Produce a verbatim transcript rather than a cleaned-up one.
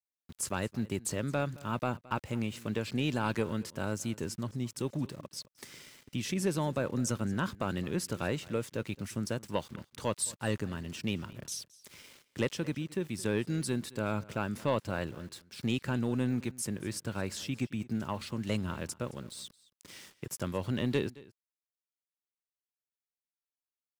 zweiten Dezember, aber abhängig von der Schneelage und da sieht es noch nicht so gut aus. Die Skisaison bei unseren Nachbarn in Österreich läuft dagegen schon seit Wochen, trotz allgemeinen Schneemangels. Gletschergebiete wie Sölden sind da klar im Vorteil und Schneekanonen gibt es in Österreichs Skigebieten auch schon länger als bei uns. Jetzt am Wochenende ist